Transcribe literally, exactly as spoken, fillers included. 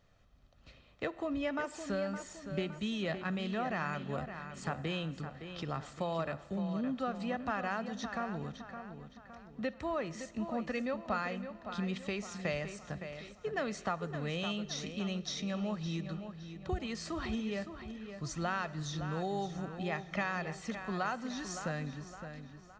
Eu comia maçãs, bebia a melhor água, sabendo que lá fora o mundo havia parado de calor. Depois encontrei meu pai, que me fez festa, e não estava doente e nem tinha morrido. Por isso ria, os lábios de novo e a cara circulados de sangue.